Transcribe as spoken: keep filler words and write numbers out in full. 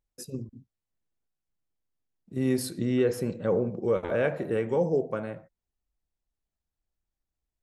Sim. Isso, e assim, é, um- é, é igual roupa, né?